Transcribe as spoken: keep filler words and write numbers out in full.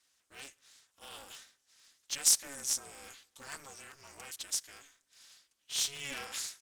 right? Uh, Jessica's uh, grandmother, my wife Jessica, she uh,